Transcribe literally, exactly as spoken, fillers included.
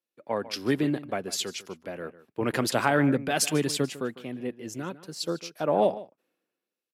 are driven by the search for better. But when it comes to hiring, the best way to search for a candidate is not to search at all.